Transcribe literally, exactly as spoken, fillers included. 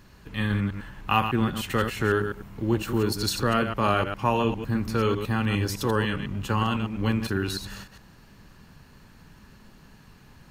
in opulent structure, which was described by Palo Pinto County historian John Winters